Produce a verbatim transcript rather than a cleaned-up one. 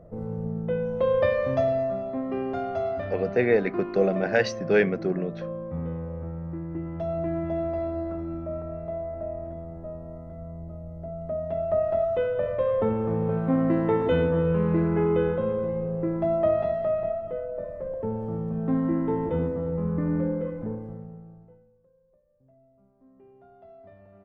Aga tegelikult oleme hästi toime tulnud.